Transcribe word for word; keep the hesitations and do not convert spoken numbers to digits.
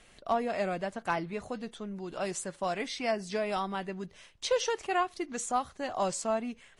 آیا ارادت قلبی خودتون بود؟ آیا سفارشی از جای آمده بود؟ چه شد که رفتید به ساخت آثاری